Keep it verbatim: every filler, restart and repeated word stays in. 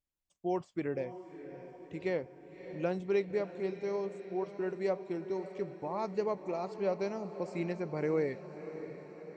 Sports period है, ठीक है। लंच ब्रेक भी आप खेलते हो, स्पोर्ट्स पीरियड भी आप खेलते हो, उसके बाद जब आप क्लास में जाते हैं ना पसीने से भरे हुए,